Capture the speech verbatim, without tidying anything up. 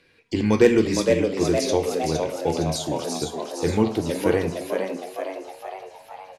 Il modello di sviluppo del software open source è molto differente